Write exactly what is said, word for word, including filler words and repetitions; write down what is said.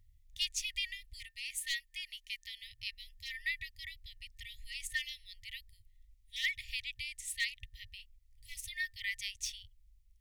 କିଛି ଦିନ ପୂର୍ବେ ଶାନ୍ତି ନିକେତନ ଏବଂ କର୍ଣ୍ଣାଟକର ପବିତ୍ର ହୋଏଶାଳା ମନ୍ଦିରକୁ ୱାର୍ଲଡ ହେରିଟେଜ୍ ସାଇଟ୍ ଭାବେ ଘୋଷଣା କରାଯାଇଛି।